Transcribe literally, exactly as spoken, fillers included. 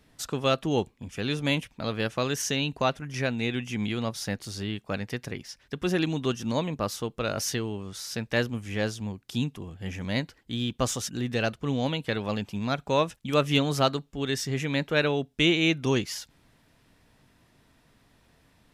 Moskva atuou. Infelizmente, ela veio a falecer em quatro de janeiro de mil novecentos e quarenta e três. Depois ele mudou de nome, passou para ser o centésimo vigésimo quinto Regimento e passou a ser liderado por um homem, que era o Valentin Markov, e o avião usado por esse regimento era o P E dois.